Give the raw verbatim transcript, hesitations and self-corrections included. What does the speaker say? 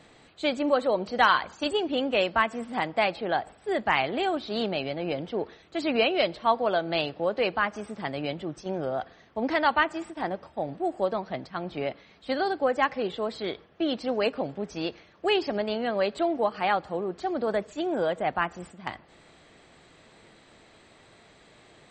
是金博士，我们知道习近平给巴基斯坦带去了四百六十亿美元的援助，这是远远超过了美国对巴基斯坦的援助金额。我们看到巴基斯坦的恐怖活动很猖獗，许多的国家可以说是避之唯恐不及。为什么您认为中国还要投入这么多的金额在巴基斯坦？